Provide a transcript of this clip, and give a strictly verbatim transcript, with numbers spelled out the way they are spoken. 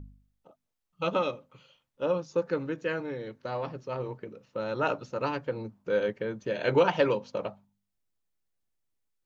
اه. اه بس هو كان بيت يعني بتاع واحد صاحبي وكده، فلا بصراحة كانت كانت يعني أجواء حلوة بصراحة.